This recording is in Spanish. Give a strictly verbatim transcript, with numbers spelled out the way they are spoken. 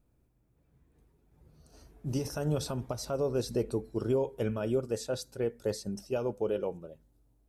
Diez años han pasado desde que ocurrió el mayor desastre presenciado por el hombre.